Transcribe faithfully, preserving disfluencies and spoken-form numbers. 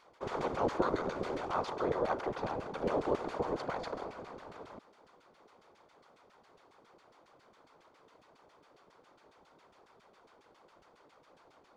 No further than the Osprey Raptor ten, available at Performance Bicycle.